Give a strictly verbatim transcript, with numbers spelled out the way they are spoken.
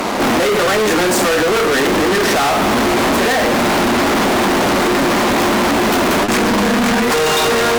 make arrangements for delivery in your shop today.